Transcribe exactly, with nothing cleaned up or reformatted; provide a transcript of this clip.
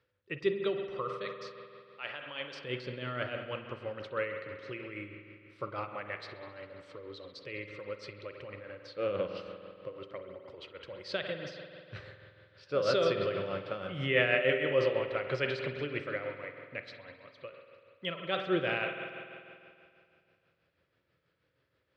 It didn't go perfect. I had my mistakes in there. I had one performance where I completely forgot my next line and froze on stage for what seems like twenty minutes, oh. but was probably more closer to twenty seconds. Still, that so, seems like a long time. Yeah, it, it was a long time because I just completely forgot what my next line was. But, you know, we got through that.